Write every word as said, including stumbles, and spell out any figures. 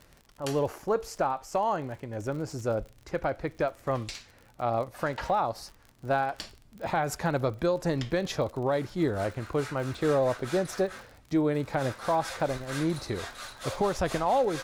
a little flip stop sawing mechanism. This is a tip I picked up from uh, Frank Klaus that has kind of a built-in bench hook right here. I can push my material up against it, do any kind of cross-cutting I need to. Of course, I can always